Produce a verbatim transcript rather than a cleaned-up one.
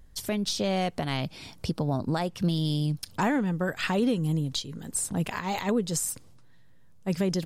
friendship and I people won't like me. I remember hiding any achievements. Like I, I would just, like if I did